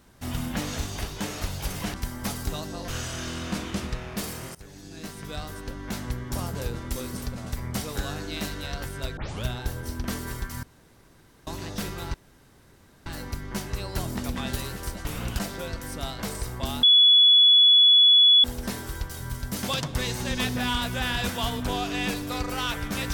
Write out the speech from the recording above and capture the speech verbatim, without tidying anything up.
Кто-то струнные звезды падают быстро, желание не заграть. Он начинает неловко молиться, ложится спать. Будь пристыми пядей во лбу, или дурак,